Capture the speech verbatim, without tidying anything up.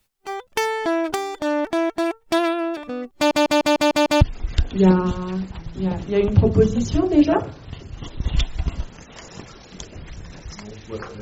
Il y a, il y a, il y a une proposition déjà ?